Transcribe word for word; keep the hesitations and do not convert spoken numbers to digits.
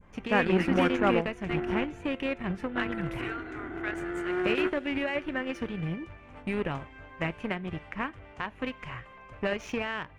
특히 예수재림교회 가 선택한 세계 방송망입니다. 에이더블유알 희망의 소리는 유럽, 라틴 아메리카, 아프리카, 러시아,